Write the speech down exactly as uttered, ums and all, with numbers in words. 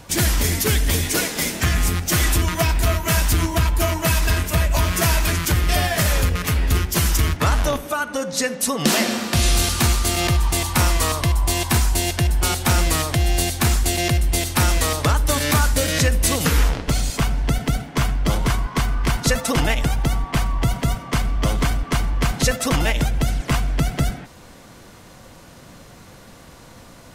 Tricky, tricky, tricky, it's tricky to rock around, to rock around, that's right, on time is tricky. Father, father, gentleman. Gentleman, gentleman.